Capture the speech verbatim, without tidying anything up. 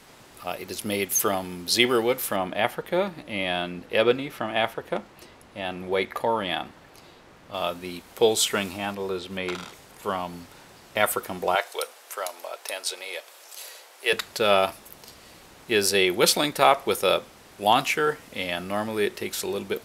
Uh, it is made from zebra wood from Africa, and ebony from Africa, and white corian. Uh, the pull string handle is made from African blackwood from uh, Tanzania. It uh, is a whistling top with a launcher, and normally it takes a little bit